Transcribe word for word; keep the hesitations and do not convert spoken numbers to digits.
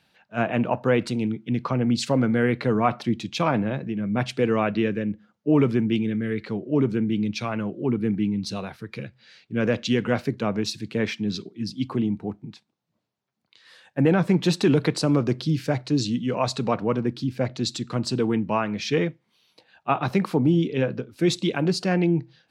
uh, and operating in, in economies from America right through to China, you know, much better idea than all of them being in America, or all of them being in China, or all of them being in South Africa. You know, that geographic diversification is, is equally important. And then I think just to look at some of the key factors, you, you asked about what are the key factors to consider when buying a share. Uh, I think for me, uh, the, firstly, understanding